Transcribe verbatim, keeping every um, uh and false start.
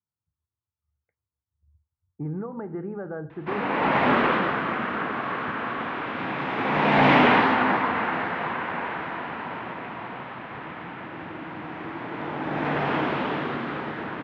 Il nome deriva dal tedesco